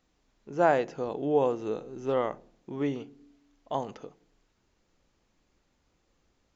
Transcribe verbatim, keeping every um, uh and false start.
That was the way out.